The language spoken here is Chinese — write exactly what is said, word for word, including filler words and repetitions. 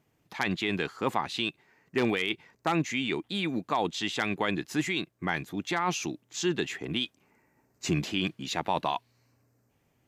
探监的合法性，认为当局有义务告知相关的资讯，满足家属知的权利。请听以下报道。